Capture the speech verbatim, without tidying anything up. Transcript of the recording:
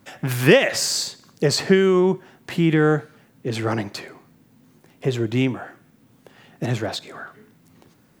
This is who Peter is running to, his Redeemer and his rescuer.